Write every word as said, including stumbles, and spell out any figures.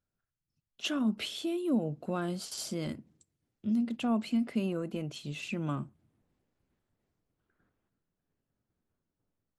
照片有关系，那个照片可以有点提示吗？